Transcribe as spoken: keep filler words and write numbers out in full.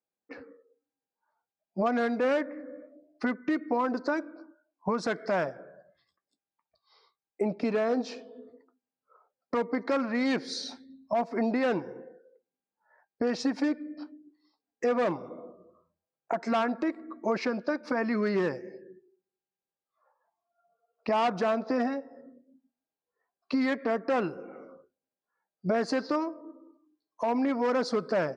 One hundred fifty point तक हो सकता है। इनकी range tropical reefs of Indian, Pacific एवं अटलांटिक ओशन तक फैली हुई है। क्या आप जानते हैं कि ये टर्टल वैसे तो ओमनिवोरस होता है,